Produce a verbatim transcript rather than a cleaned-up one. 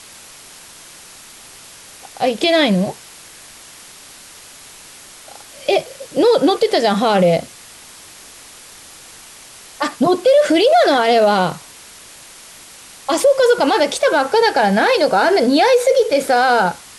あ、いけないの？え、の、乗ってたじゃん、ハーレー。あ、乗ってるふりなの、あれは。あ、そうかそうか、まだ来たばっかだからないのか。あんな似合いすぎてさ、